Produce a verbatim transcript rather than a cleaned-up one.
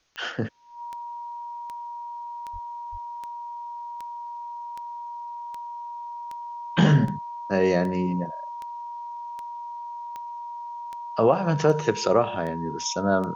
يعني هو احمد فتحي بصراحه يعني، بس انا